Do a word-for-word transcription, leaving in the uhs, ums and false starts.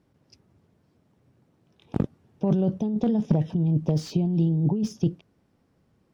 Por lo tanto la fragmentación lingüística